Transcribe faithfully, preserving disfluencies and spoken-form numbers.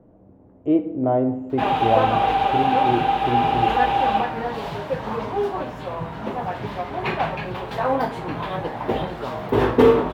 eight nine six one three eight three eight.